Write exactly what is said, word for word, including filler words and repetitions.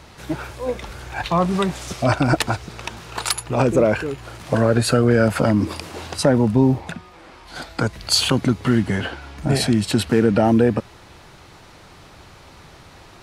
Alrighty, so we have um, Sable Bull. That shot looked pretty good. I yeah. see he's just bedded down there, but